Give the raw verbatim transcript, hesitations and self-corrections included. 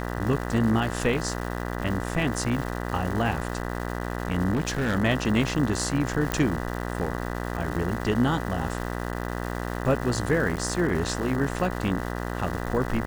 looked in my face, and fancied I laughed, in which her imagination deceived her too, for I really did not laugh, but was very seriously reflecting how the poor people